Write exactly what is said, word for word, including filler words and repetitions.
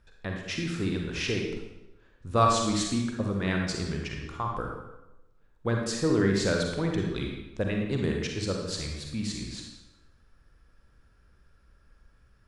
and chiefly in the shape. Thus we speak of a man's image in copper. Whence Hilary says pointedly that an image is of the same species.